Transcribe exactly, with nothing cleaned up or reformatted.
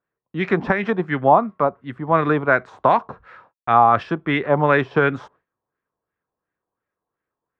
You can change it if you want, but if you want to leave it at stock, uh, should be emulations